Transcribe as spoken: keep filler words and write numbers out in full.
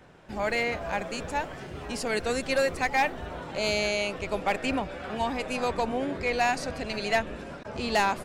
Mejores artistas y sobre todo y quiero destacar eh, que compartimos un objetivo común que es la sostenibilidad y la